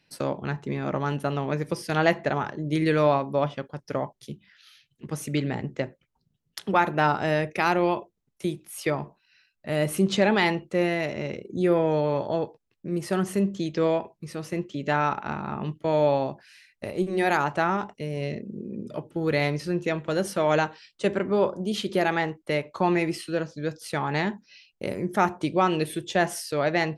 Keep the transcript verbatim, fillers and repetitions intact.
Sto un attimino romanzando come se fosse una lettera, ma diglielo a voce a quattro occhi, possibilmente. Guarda, ehm, caro tizio, ehm, sinceramente, ehm, io ho mi sono sentito mi sono sentita, uhm, un po', ehm, ignorata, ehm, oppure mi sono sentita un po' da sola, cioè proprio dici chiaramente come hai vissuto la situazione. Ehm, infatti quando è successo eventi